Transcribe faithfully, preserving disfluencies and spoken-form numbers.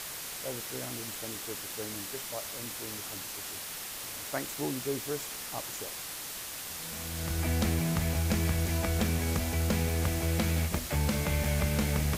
over three hundred twenty quid between them just by entering the competition. Thanks for all you do for us. Up the shop.